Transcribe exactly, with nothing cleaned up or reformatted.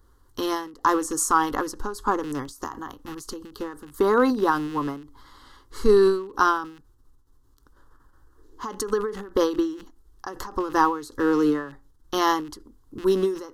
And I was assigned, I was a postpartum nurse that night, and I was taking care of a very young woman who um, had delivered her baby a couple of hours earlier, and we knew that